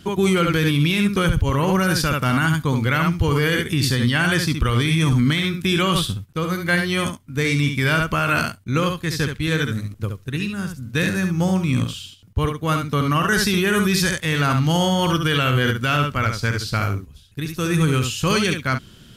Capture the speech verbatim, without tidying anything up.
cuyo advenimiento es por obra de Satanás con gran poder y señales y prodigios mentirosos, todo engaño de iniquidad para los que se pierden, doctrinas de demonios, por cuanto no recibieron, dice, el amor de la verdad para ser salvos. Cristo dijo, yo soy el camino.